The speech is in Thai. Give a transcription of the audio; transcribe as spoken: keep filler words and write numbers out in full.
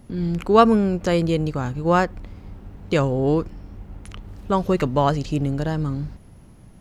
อืมกูว่ามึงใจเย็นดีกว่ากูว่าเดี๋ยวลองคุยกับบอสอีกทีนึงก็ได้มั้ง